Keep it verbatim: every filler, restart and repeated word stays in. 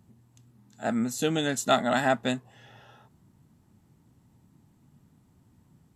I'm assuming it's not going to happen.